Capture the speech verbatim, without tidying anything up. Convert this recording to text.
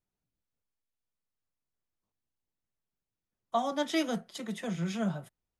哦，那这个这个确实是很。